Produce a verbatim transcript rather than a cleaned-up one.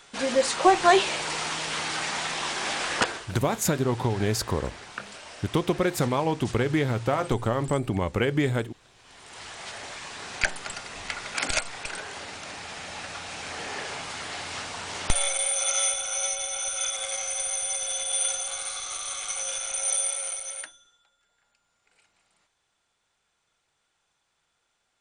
Do this quickly. dvadsať rokov neskoro. Toto predsa malo tu prebiehať, táto kampaň tu má prebiehať.